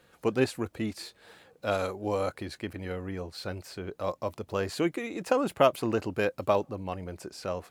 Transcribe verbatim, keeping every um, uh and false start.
But this repeat uh, work is giving you a real sense of, of the place. So you tell us perhaps a little bit about the monument itself.